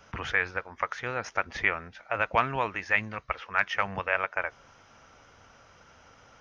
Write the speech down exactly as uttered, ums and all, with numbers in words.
procés de confecció d'extensions, adequant-lo al disseny del personatge a un model a característiques.